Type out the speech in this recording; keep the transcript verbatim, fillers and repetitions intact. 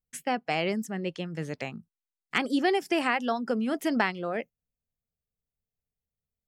their parents when they came visiting. And even if they had long commutes in Bangalore,